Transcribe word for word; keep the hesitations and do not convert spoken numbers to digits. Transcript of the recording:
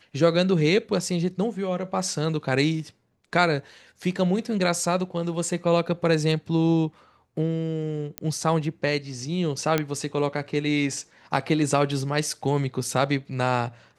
Jogando repo, assim, a gente não viu a hora passando, cara. E, cara, fica muito engraçado quando você coloca, por exemplo, um, um soundpadzinho, sabe? Você coloca aqueles, aqueles áudios mais cômicos, sabe? Na,